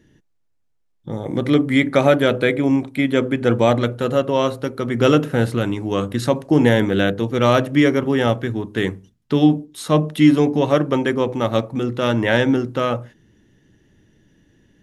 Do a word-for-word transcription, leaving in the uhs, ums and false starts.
हाँ, मतलब ये कहा जाता है कि उनकी जब भी दरबार लगता था तो आज तक कभी गलत फैसला नहीं हुआ, कि सबको न्याय मिला है। तो फिर आज भी अगर वो यहाँ पे होते तो सब चीजों को, हर बंदे को अपना हक मिलता, न्याय मिलता।